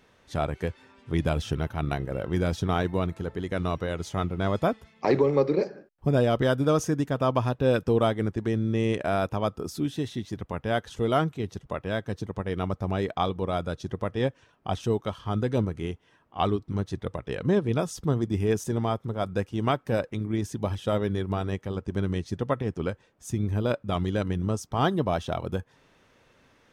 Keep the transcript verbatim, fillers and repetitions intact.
චාරක විදර්ශන කන්නංගර විදර්ශන අයිබෝන් කියලා පිළිගන්නවා අපේ රෙස්ටොරන්ට් නැවතත්. අයිබෝන් මధుර. හොඳයි අපි අද දවසේදී කතා බහට තෝරාගෙන තිබෙන්නේ තවත් සුවිශේෂී චිත්‍රපටයක් ශ්‍රී ලාංකේය චිත්‍රපටයක්. චිත්‍රපටයේ නම තමයි අල්බොරාදා චිත්‍රපටය. අශෝක හඳගමගේ අලුත්ම චිත්‍රපටය. මේ වෙනස්ම විදිහේ සිනමාත්මක අත්දැකීමක් ඉංග්‍රීසි භාෂාවෙන් නිර්මාණය කරලා තිබෙන මේ චිත්‍රපටය තුළ සිංහල, දමිළ මෙන්ම ස්පාඤ්ඤ භාෂාවද